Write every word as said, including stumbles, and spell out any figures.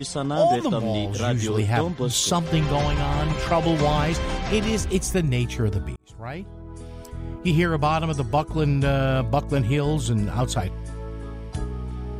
All the malls usually have something going on, trouble-wise. It is, it's the nature of the beast, right? You hear about them at the Buckland, uh, Buckland Hills and outside